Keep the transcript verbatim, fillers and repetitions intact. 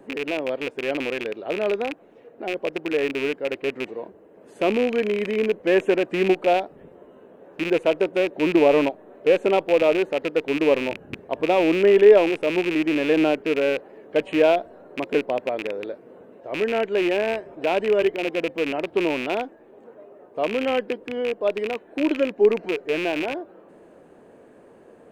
இதெல்லாம் வரல, சரியான முறையில் இல்லை. அதனால தான் நாங்கள் பத்து புள்ளி ஐந்து விழுக்காடை கேட்டிருக்கிறோம். சமூக நீதினு பேசுகிற திமுக இந்த சட்டத்தை கொண்டு வரணும். பேசினா போதாது, சட்டத்தை கொண்டு வரணும். அப்போ தான் உண்மையிலேயே அவங்க சமூக நீதி நிலைநாட்டுற கட்சியாக மக்கள் பார்ப்பாங்க. அதில் தமிழ்நாட்டில் ஏன் ஜாதிவாரி கணக்கெடுப்பு நடத்தணும்னா, தமிழ்நாட்டுக்கு பார்த்தீங்கன்னா கூடுதல் பொறுப்பு என்னன்னா